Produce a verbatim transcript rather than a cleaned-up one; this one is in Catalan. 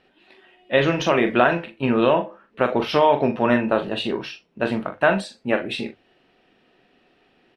És un sòlid blanc inodor precursor o component dels lleixius, desinfectants i herbicides.